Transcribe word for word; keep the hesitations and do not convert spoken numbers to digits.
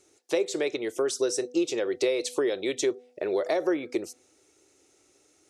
Thanks for making your first listen each and every day. It's free on YouTube and wherever you can